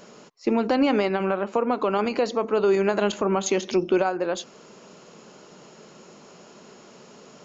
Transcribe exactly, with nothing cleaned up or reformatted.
Simultàniament amb la reforma econòmica es va produir una transformació estructural de la societat.